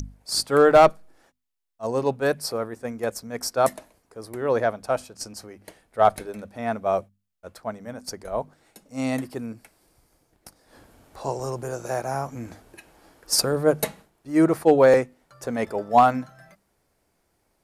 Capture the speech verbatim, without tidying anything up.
stir it up a little bit so everything gets mixed up, because we really haven't touched it since we dropped it in the pan about uh, twenty minutes ago. And you can pull a little bit of that out and serve it. Beautiful way to make a one